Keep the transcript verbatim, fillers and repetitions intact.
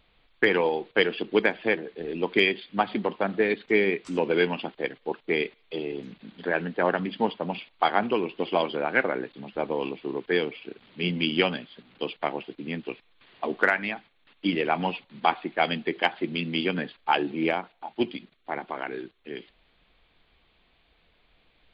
pero pero se puede hacer. Eh, lo que es más importante es que lo debemos hacer, porque eh, realmente ahora mismo estamos pagando los dos lados de la guerra. Les hemos dado los europeos mil millones, dos pagos de quinientos a Ucrania, y le damos básicamente casi mil millones al día a Putin para pagar el, el